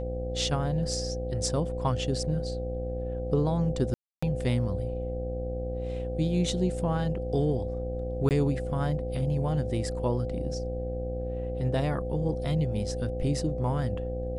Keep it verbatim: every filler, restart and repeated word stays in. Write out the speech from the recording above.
Shyness and self-consciousness belong to the same family. We usually find all where we find any one of these qualities, and they are all enemies of peace of mind